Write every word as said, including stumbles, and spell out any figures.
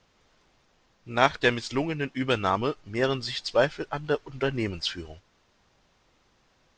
Nach der misslungenen Übernahme mehren sich Zweifel an der Unternehmensführung.